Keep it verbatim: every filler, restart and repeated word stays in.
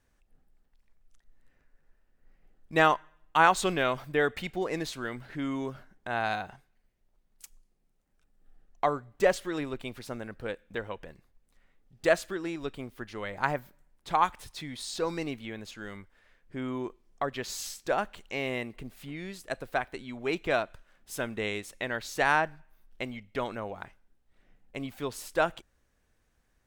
Now, I also know there are people in this room who uh, are desperately looking for something to put their hope in, desperately looking for joy. I have talked to so many of you in this room who are just stuck and confused at the fact that you wake up some days and are sad and you don't know why. And you feel stuck